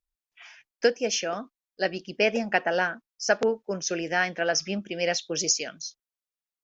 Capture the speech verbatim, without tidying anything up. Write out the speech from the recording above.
Tot i això, la Viquipèdia en català s'ha pogut consolidar entre les vint primeres posicions.